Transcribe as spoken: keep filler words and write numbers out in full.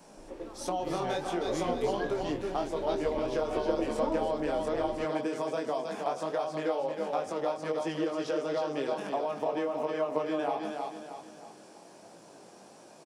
cent vingt Mathieu, cent trente Tony, à cent trente mille, à cent quarante mille, cent quarante mille, on met des cent cinquante, à cent quarante mille euros, à cent quarante mille aussi, Guillaume, à cent quarante mille, à cent quarante, cent quarante, cent quarante now.